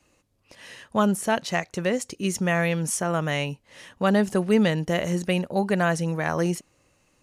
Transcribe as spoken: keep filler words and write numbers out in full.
One such activist is Mariam Salameh, one of the women that has been organising rallies